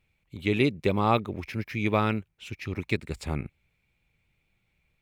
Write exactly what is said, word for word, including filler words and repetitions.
ییٚلہِ دٮ۪ماغ وٕچھنہٕ چھُ یِوان سُہ چھُ رُکِتھ گژھان۔